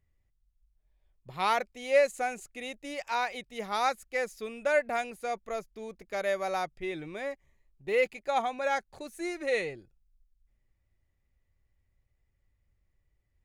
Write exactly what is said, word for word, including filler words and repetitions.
भारतीय संस्कृति आ इतिहासकेँ सुन्दर ढंगसँ प्रस्तुत करयवला फिल्म देखि कऽ हमरा खुशी भेल।